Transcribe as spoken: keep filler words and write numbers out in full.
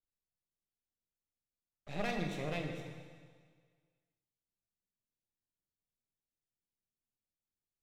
Herhangi bir şey, herhangi bir şey.